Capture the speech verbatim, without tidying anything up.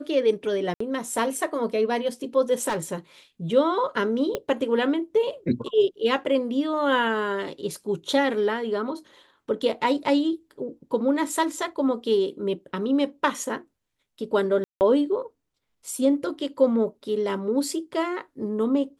que dentro de la misma salsa, como que hay varios tipos de salsa. Yo, a mí particularmente, eh, he aprendido a escucharla, digamos, porque hay, hay u- como una salsa como que me, a mí me pasa que cuando la oigo, siento que como que la música no me